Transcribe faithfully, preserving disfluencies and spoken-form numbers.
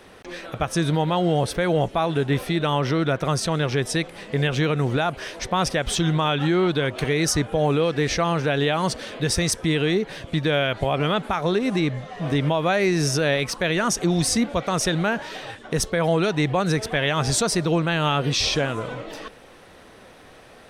À partir du moment où on se fait, où on parle de défis, d'enjeux, de la transition énergétique, énergie renouvelable, je pense qu'il y a absolument lieu de créer ces ponts-là, d'échanges, d'alliances, de s'inspirer, puis de probablement parler des, des mauvaises euh, expériences et aussi potentiellement, espérons-le, des bonnes expériences. Et ça, c'est drôlement enrichissant, là.